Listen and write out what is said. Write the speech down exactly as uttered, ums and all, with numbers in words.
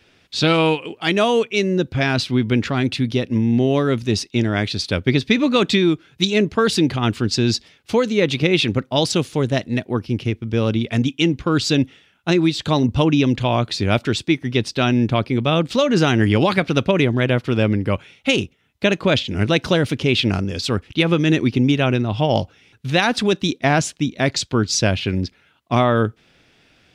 So I know in the past we've been trying to get more of this interaction stuff because people go to the in-person conferences for the education, but also for that networking capability and the in-person. I think we used to call them podium talks. You know, after a speaker gets done talking about Flow Designer, you walk up to the podium right after them and go, hey, got a question. I'd like clarification on this. Or do you have a minute? We can meet out in the hall. That's what the Ask the Expert sessions are